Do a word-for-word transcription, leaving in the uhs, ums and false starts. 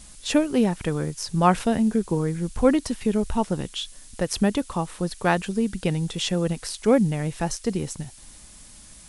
Shortly afterwards, Marfa and Grigori reported to Fyodor Pavlovich that Smerdjakov was gradually beginning to show an extraordinary fastidiousness.